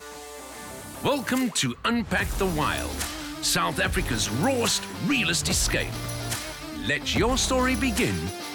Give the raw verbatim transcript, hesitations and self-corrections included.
Welcome to Unpack the Wild, South Africa's rawest, realest escape. Let your story begin